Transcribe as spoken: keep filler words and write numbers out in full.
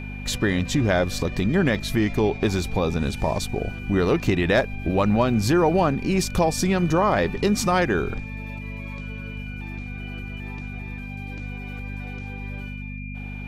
experience you have selecting your next vehicle is as pleasant as possible. We are located at one one zero one East Coliseum Drive in Snyder.